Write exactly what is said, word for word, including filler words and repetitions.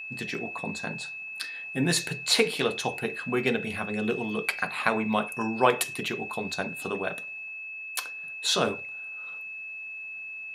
digital content. In this particular topic, we're going to be having a little look at how we might write digital content for the web. So,